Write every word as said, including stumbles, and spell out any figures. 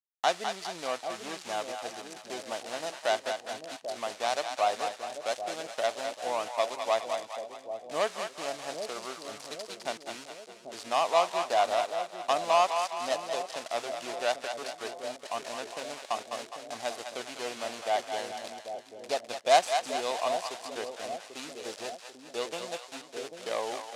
I've been using Nord for years now because it secures my internet traffic and keeps my data private, especially when traveling or on public Wi-Fi. NordVPN has servers in sixty countries, does not log your data, unlocks Netflix and other geographic restrictions on entertainment content, and has a thirty-day money-back guarantee. Get the best deal on a subscription, please visit building the future show